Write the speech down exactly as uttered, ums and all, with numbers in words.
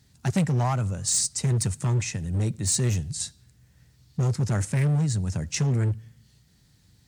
I think a lot of us tend to function and make decisions, both with our families and with our children,